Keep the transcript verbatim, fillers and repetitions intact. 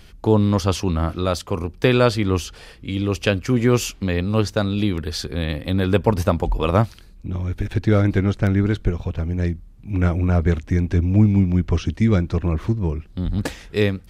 con Osasuna. Las corruptelas y los, y los chanchullos eh, no están libres. Eh, en el deporte tampoco, ¿verdad? No, efectivamente no están libres, pero jo, también hay una, una vertiente muy, muy, muy positiva en torno al fútbol. Uh-huh. Eh,